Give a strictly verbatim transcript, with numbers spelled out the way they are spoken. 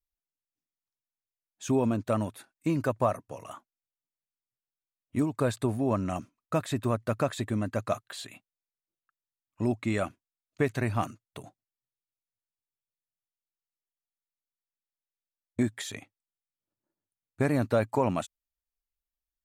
Suomentanut Inka Parpola. Julkaistu vuonna kaksituhattakaksikymmentäkaksi. Lukija Petri Hanttu. yksi. Perjantai kolmas.